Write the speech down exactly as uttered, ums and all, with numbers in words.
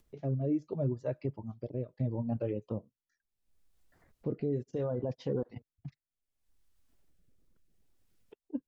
a una disco me gusta que pongan perreo, que pongan reggaetón, porque se baila chévere.